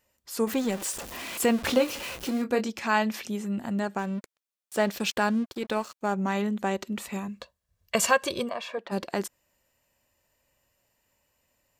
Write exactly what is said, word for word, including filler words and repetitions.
So wie jetzt. Sein Blick ging über die kahlen Fliesen an der Wand. Sein Verstand jedoch war meilenweit entfernt. Es hatte ihn erschüttert, als